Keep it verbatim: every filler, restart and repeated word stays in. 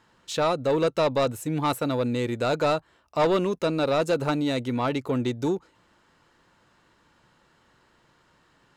ಷಾ ದೌಲತಾಬಾದ್ ಸಿಂಹಾಸನವನ್ನೇರಿದಾಗ ಅವನು ತನ್ನ ರಾಜಧಾನಿಯಾಗಿ ಮಾಡಿಕೊಂಡಿದ್ದು